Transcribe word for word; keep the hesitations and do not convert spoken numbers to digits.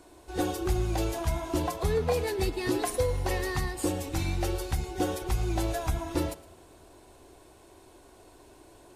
Olvídame, ya no sufras.